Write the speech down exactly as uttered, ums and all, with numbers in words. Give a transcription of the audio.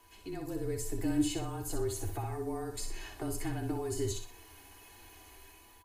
You know, whether it's the gunshots or it's the fireworks, those kind of noises.